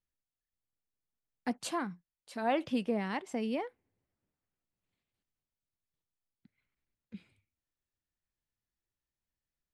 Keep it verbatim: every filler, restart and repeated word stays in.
अच्छा, चल ठीक है यार, सही है।